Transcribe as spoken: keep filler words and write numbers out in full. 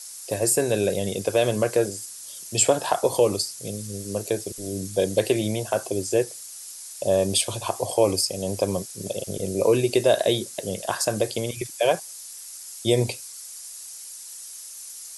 تحس إن ال يعني أنت فاهم المركز مش واخد حقه خالص، يعني المركز الب الباك اليمين حتى بالذات آآ مش واخد حقه خالص، يعني أنت م م يعني اللي قُل لي كده أي يعني أحسن باك يمين ييجي في دماغك؟ يمكن.